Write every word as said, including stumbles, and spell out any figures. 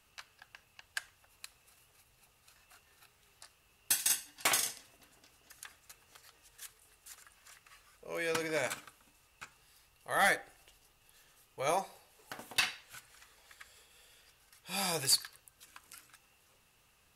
Oh yeah, look at that. Alright. Well, ah, this